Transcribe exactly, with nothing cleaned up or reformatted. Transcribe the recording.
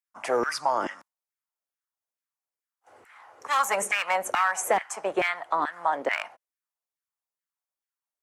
Hunter's Mind. Closing statements are set to begin on Monday.